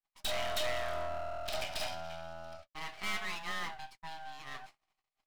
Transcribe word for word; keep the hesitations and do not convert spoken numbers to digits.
Now hammering on between the uh,